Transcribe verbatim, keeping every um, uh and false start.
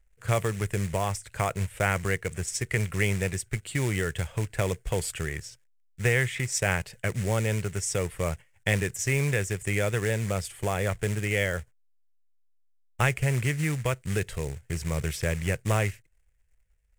covered with embossed cotton fabric of the sickened green that is peculiar to hotel upholsteries. There she sat at one end of the sofa, and it seemed as if the other end must fly up into the air. "I can give you but little," his mother said, "yet life